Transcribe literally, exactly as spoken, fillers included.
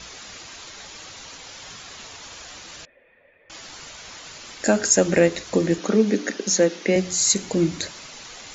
Как собрать кубик рубик за пять секунд?